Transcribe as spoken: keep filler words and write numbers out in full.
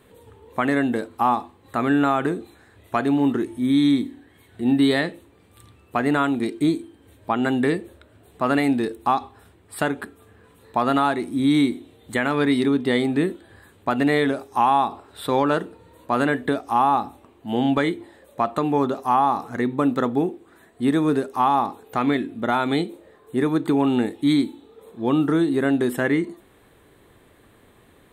பன்னிரெண்டு ஆ தமிழ்நாடு, பதிமூன்று இ இந்திய, பதினான்கு இ பன்னெண்டு, பதினைந்து அ சர்க், பதினாறு இ ஜனவரி இருபத்தி ஐந்து, பதினேழு ஆ சோழர், பதினெட்டு ஆ மும்பை, பத்தொம்போது ஆ ரிப்பன் பிரபு, இருபது ஆ தமிழ் பிராமி, இருபத்தி ஒன்று இ ஒன்று இரண்டு சரி,